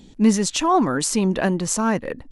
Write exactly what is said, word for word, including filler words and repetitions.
Missus Chalmers seemed undecided.